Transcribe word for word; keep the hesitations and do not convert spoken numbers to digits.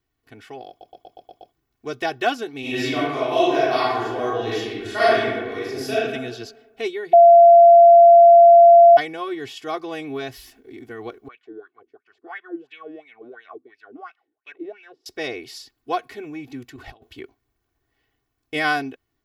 control. What that doesn't mean is you don't go, oh, that doctor's horrible, they should be prescribing opioids. Instead, the thing is just, hey, you're here. I know you're struggling with either what, what, your, what your prescriber is doing and whether opioids or not, but in this space, what can we do to help you? And